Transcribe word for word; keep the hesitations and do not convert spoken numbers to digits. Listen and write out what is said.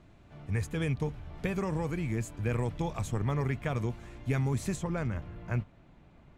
En este evento, Pedro Rodríguez derrotó a su hermano Ricardo y a Moisés Solana ante